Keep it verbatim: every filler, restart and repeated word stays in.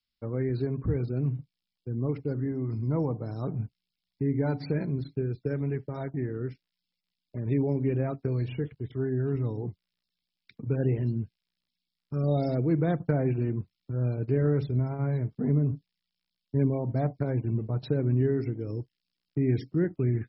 So he is in prison that most of you know about. He got sentenced to seventy-five years, and he won't get out till he's sixty-three years old. But in uh, we baptized him, uh, Darius and I and Freeman, him all baptized him about seven years ago. He is strictly